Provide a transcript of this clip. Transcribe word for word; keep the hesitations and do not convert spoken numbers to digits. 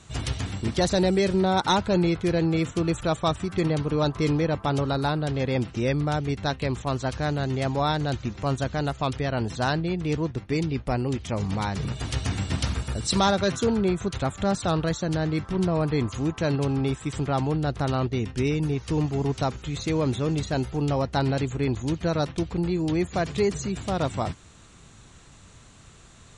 Mikasany Amerina aka ny toeran'ny filolefotra fahafito eny amin'ireo anteny mera-panao lalàna ny R M D M mitaky amin'ny fanjakana ny amoahana ny didim-panjakana fampiaran'izany ny rodobe ny mpanohitra omaly. Tsy maraka intsony ny fotodrafitrasa andraisana ny mponina ao an-drenivohitra noho ny fifindra-monina an-tanan-dehibe ny tombo roa tapitrisa eo amin'izao ny isan'ny mponina ao Antananarivo renivohitra raha tokony ho efa tretsy farafaha.